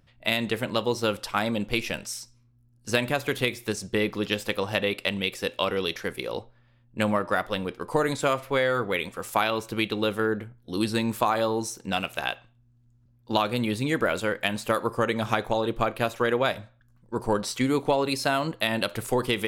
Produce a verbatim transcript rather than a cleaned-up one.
and different levels of time and patience. Zencastr takes this big logistical headache and makes it utterly trivial. No more grappling with recording software, waiting for files to be delivered, losing files, none of that. Log in using your browser and start recording a high-quality podcast right away. Record studio-quality sound and up to four K